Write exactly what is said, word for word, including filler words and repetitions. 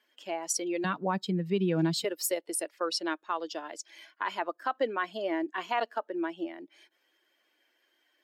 cast and you're not watching the video, and I should have said this at first, and I apologize. I have a cup in my hand. I had a cup in my hand.